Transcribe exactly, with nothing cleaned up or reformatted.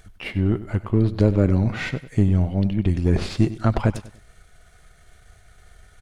infructueux à cause d'avalanches ayant rendu les glaciers impraticables.